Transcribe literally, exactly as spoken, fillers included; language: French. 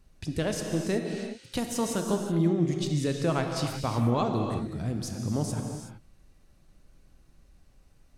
Pinterest comptait quatre cent cinquante millions d'utilisateurs actifs par mois, donc quand même ça commence à